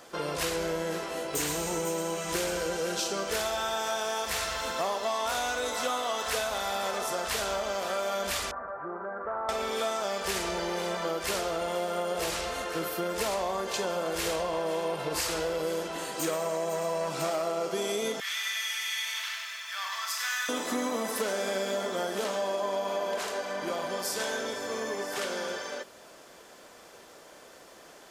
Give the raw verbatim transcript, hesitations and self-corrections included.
رونده شدم آقا هر جا در زدم جونه بر لب اومدم به فداک یا حسین یا حبیبی یا حسین کوفه یا یا حسین کوفه